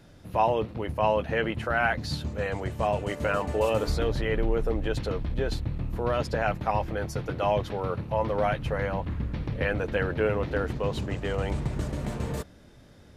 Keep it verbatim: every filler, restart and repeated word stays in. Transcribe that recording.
Followed, we followed heavy tracks, and we followed, we found blood associated with them, just to just for us to have confidence that the dogs were on the right trail and that they were doing what they were supposed to be doing.